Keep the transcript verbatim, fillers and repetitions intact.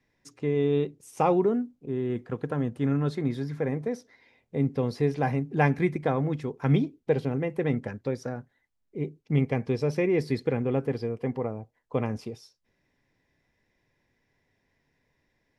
es que Sauron eh, creo que también tiene unos inicios diferentes, entonces la gente la han criticado mucho. A mí personalmente me encantó esa, eh, me encantó esa serie, estoy esperando la tercera temporada con ansias.